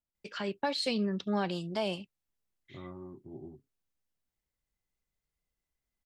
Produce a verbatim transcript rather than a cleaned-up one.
가입할 수 있는 동아리인데, 아, 어, 어.